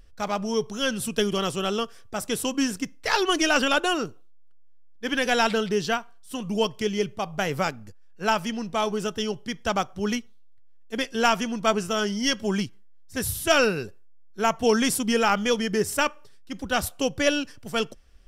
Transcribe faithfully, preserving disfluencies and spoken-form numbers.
capable de reprendre sous territoire national là parce que son business qui tellement de l'argent là-dedans. Depuis que là-dedans déjà, son drogue que lié le pape bay vague. La vie moun pas représenter un pipe tabac pour lui. Eh bien la vie moun pas représenter rien pour lui. C'est seul la police ou bien l'armée ou bien B S A P qui pour stopper pour faire